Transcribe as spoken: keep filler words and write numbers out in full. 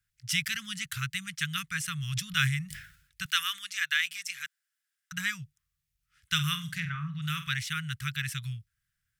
जेकर मुंहिंजे खाते में चङा पैसा मौजूद आहिनि त तव्हां मुंहिंजी अदायगीअ जी हद वधायो। तव्हां मूंखे राह गुनाह परेशान नथा करे सघो।